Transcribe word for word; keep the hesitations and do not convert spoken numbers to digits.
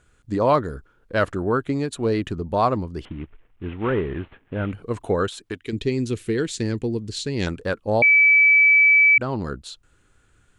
The auger, after working its way to the bottom of the heap, is raised, and, of course, it contains a fair sample of the sand at all downwards.